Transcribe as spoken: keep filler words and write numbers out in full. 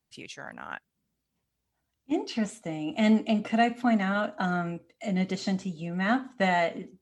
future or not. Interesting. And and could I point out, um, in addition to U M A P, that